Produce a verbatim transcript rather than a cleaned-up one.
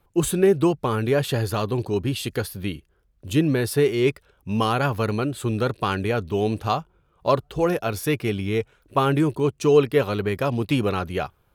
اس نے دو پانڈیا شہزادوں کو بھی شکست دی جن میں سے ایک ماراورمن سندر پانڈیا دوم تھا اور تھوڑے عرصے کے لیے پانڈیوں کو چول کے غلبے کا مطیع بنا دیا۔